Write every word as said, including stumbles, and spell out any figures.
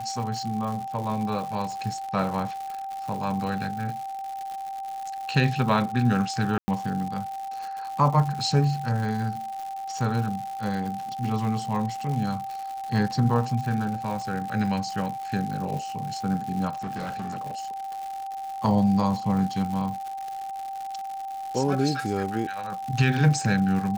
Savaşı'ndan falan da bazı kesitler var falan böyle hani. Keyifli, ben bilmiyorum, seviyorum o filmi de. Ha bak şey e, severim. E, biraz önce sormuştun ya. E, Tim Burton filmlerini falan severim. Animasyon filmleri olsun. İşte ne bileyim yaptığı diğer filmler olsun. Ondan sonracığıma O sadece şey neydi ya? sevmiyorum Bir ya. Gerilim sevmiyorum.